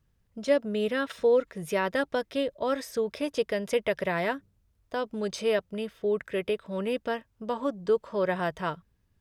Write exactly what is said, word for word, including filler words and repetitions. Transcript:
जब मेरा फोर्क ज़्यादा पके और सूखे चिकन से टकराया तब मुझे अपने फूड क्रिटिक होने पर बहुत दुख हो रहा था।